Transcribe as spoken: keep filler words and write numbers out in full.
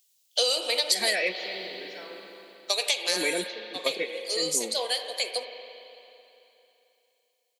Ừ, mấy năm trước. Hay là em xem rồi sao? Có cái cảnh mà mấy năm trước có thể ừ, xem rồi đấy, có cảnh công